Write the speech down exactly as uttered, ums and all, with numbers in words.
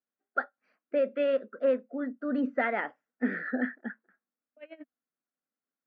pa- te, te eh, culturizarás. Voy a